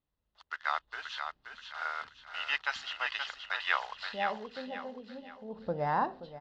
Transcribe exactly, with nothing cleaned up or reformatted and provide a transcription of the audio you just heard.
begabt bist, äh, wie wirkt das sich bei, dich, bei dir aus? Ja, also ich bin tatsächlich nicht hochbegabt.